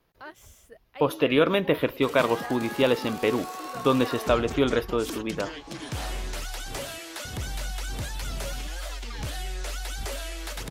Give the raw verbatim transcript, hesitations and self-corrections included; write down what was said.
Posteriormente ejerció cargos judiciales en Perú, donde se estableció el resto de su vida.